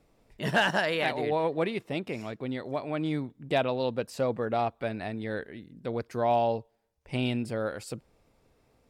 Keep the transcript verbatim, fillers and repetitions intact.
yeah, yeah dude. What, what are you thinking? Like when you're when you get a little bit sobered up and and you're the withdrawal pains are